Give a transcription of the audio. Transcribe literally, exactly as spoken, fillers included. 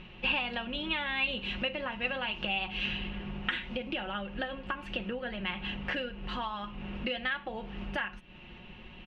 แทนแล้วนี่ไงไม่เป็นไรไม่เป็นไรแกอ่ะเดี๋ยวเดี๋ยวเราเริ่มตั้งสเกจดูกันเลยไหมคือพอเดือนหน้าปุ๊บจาก